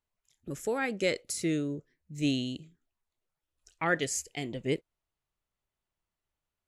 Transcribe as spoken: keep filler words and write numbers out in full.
before I get to the artist end of it,